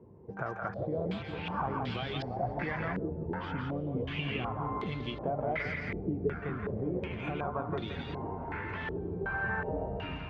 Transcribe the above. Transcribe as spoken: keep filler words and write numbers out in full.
Caucasión, Jaime Baez al piano, Simón Mejía en guitarras y Deckel a la batería.